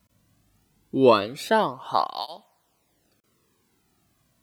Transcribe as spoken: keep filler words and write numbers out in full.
晚上好。